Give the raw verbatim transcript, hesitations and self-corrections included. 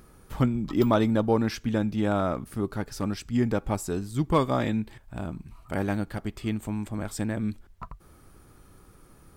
von ehemaligen Narbonne-Spielern, die ja für Carcassonne spielen. Da passt er super rein. Ähm, war ja lange Kapitän vom, vom R C N M.